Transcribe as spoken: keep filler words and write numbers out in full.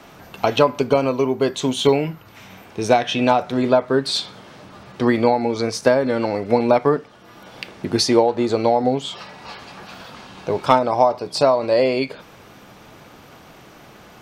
I jumped the gun a little bit too soon. There's actually not three leopards, three normals instead, and only one leopard. You can see all these are normals. They were kind of hard to tell in the egg.